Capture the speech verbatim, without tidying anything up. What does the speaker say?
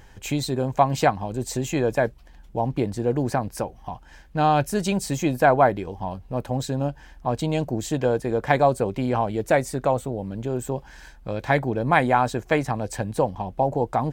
趋势跟方向哈，就持续的在往贬值的路上走哈。那资金持续的在外流哈。那同时呢，啊，今年股市的这个开高走低哈，也再次告诉我们，就是说，呃，台股的卖压是非常的沉重哈，包括港